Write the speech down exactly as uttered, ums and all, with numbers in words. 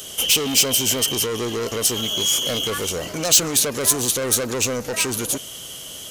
przewodniczący Związku Zawodowego Pracowników N K F S A. Nasze miejsca pracy zostały zagrożone poprzez decyzję